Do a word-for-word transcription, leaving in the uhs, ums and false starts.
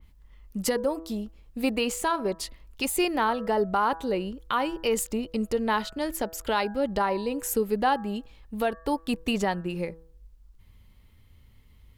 ਜਦੋਂ ਕਿ ਵਿਦੇਸਾਂ ਵਿੱਚ ਕਿਸੇ ਨਾਲ ਗੱਲਬਾਤ ਲਈ I S D international subscriber dialling ਸੁਵਿਧਾ ਦੀ ਵਰਤੋਂ ਕੀਤੀ ਜਾਂਦੀ ਹੈ।